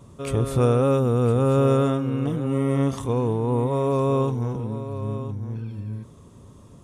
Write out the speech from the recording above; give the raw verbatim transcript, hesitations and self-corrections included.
کفن نمیخوام